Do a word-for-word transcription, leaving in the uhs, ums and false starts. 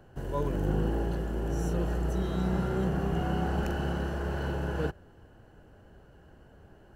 Wow, là. Sortie.